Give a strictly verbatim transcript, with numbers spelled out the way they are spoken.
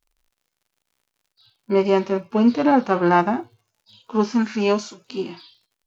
Mediante el puente La Tablada cruza el río Suquía.